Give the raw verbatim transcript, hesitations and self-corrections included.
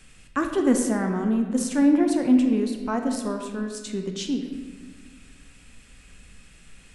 After this ceremony, the strangers are introduced by the sorcerers to the chief.